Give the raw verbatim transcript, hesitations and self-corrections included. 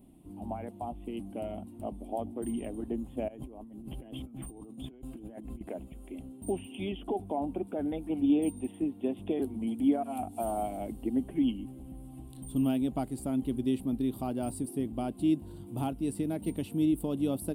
हमारे पास एक बहुत बड़ी एविडेंस है जो हम इंटरनेशनल फोरम से प्रेजेंट भी कर चुके हैं। उस चीज को काउंटर करने के लिए this is just a media गिमिक्री। सुनवाएंगे Pakistan के विदेश मंत्री ख्वाजा आसिफ से एक बातचीत। भारतीय सेना के कश्मीरी फौजी अफसर